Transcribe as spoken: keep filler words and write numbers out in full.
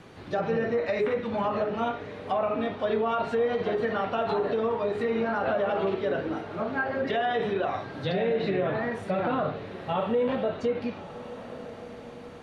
जाते जाते ऐसे ही तुम वहाँ रखना और अपने परिवार से जैसे नाता जोड़ते हो वैसे ही नाता यहाँ जोड़ के रखना। जय श्री राम। जय श्री राम। काका आपने ना बच्चे की